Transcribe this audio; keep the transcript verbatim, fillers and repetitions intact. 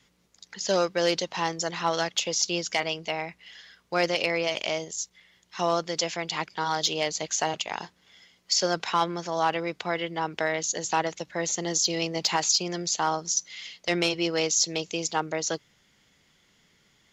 So it really depends on how electricity is getting there, where the area is, how old the different technology is, et cetera. So the problem with a lot of reported numbers is that if the person is doing the testing themselves, there may be ways to make these numbers look